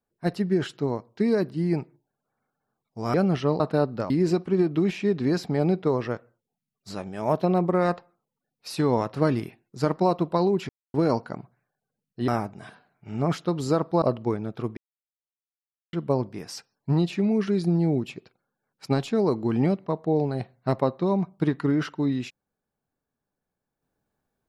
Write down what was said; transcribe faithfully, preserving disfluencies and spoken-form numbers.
«А тебе что? Ты один». Ладно, я нажал, а ты отдал. И за предыдущие две смены тоже. Заметано, брат. Все, отвали. Зарплату получишь, welcome. Ладно, но чтоб с зарплат отбой на трубе. Же балбес. Ничему жизнь не учит. Сначала гульнет по полной, а потом прикрышку ищет.